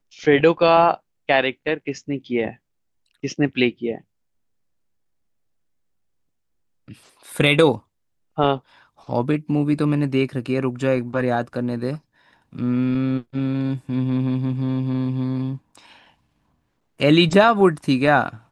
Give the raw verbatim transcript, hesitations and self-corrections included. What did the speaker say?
Fredo का character किसने किया है, किसने प्ले किया है? फ्रेडो। हाँ। हॉबिट मूवी तो मैंने देख रखी है, रुक जा एक बार याद करने दे। हम्म, हम्म, हम्म, हम्म, हम्म, हम्म, हम्म, हम्म। एलिजा वुड थी क्या?